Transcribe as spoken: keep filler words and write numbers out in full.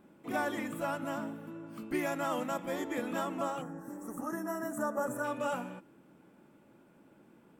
Kali sana, pia naona pay bill number sufuri nane saba saba.